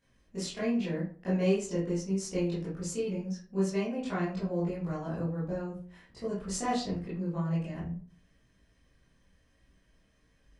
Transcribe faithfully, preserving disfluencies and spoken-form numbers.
The stranger, amazed at this new stage of the proceedings, was vainly trying to hold the umbrella over both, till the procession could move on again.